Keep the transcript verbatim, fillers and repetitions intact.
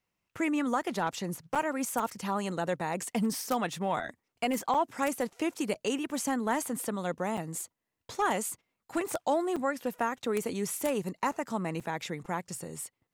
premium luggage options, buttery soft Italian leather bags, and so much more. And is all priced at fifty to eighty percent less than similar brands. Plus, Quince only works with factories that use safe and ethical manufacturing practices.